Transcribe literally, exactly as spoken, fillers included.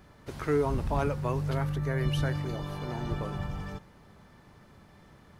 The crew on the pilot boat, they'll have to get him safely off and on the boat.